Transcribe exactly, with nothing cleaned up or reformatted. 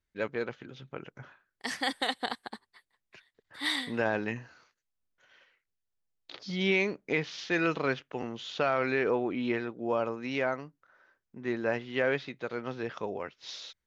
La piedra filosofal. Dale. ¿Quién es el responsable o, y el guardián de las llaves y terrenos de Hogwarts?